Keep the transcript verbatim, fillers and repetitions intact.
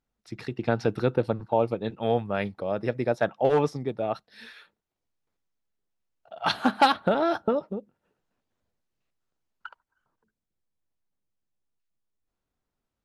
Sie kriegt die ganze Zeit Dritte von Paul von innen. Oh mein Gott, ich habe die ganze Zeit außen gedacht.